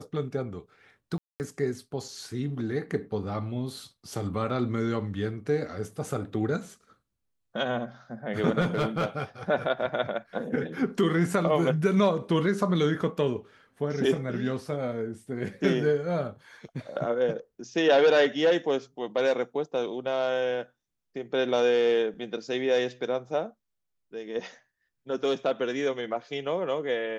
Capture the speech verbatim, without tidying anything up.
planteando. ¿Tú crees que es posible que podamos salvar al medio ambiente a estas alturas? Ah, qué buena pregunta. Tu risa, Hombre, no, tu risa me lo dijo todo. Fue risa sí, nerviosa, este, sí. de, ah. A ver, sí, a ver, aquí hay pues, pues varias respuestas. Una eh, siempre es la de mientras hay vida hay esperanza, de que no todo está perdido, me imagino, ¿no? Que